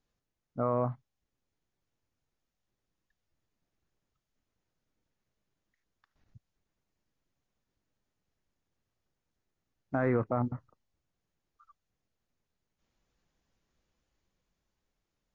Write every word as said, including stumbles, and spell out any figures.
اه. ايوه فاهمك.